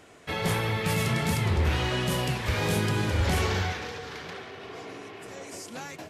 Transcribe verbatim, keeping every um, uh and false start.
Tastes like